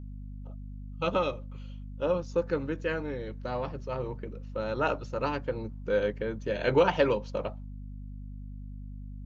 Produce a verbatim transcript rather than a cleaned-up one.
اه. اه بس هو كان بيت يعني بتاع واحد صاحبي وكده، فلا بصراحة كانت كانت يعني أجواء حلوة بصراحة.